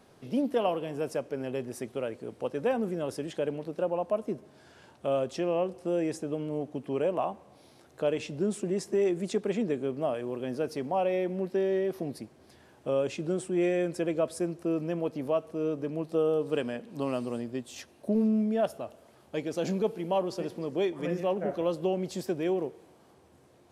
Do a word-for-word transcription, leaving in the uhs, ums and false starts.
Dinte la organizația P N L de sector, adică poate de-aia nu vine la serviciu, care are multă treabă la partid. Celălalt este domnul Cuturela, care și dânsul este vicepreședinte, că na, e o organizație mare, multe funcții. Și dânsul e, înțeleg, absent, nemotivat de multă vreme, domnule Androni. Deci, cum e asta? Adică să ajungă primarul să le spună, băi, veniți la lucru că luați două mii cinci sute de euro?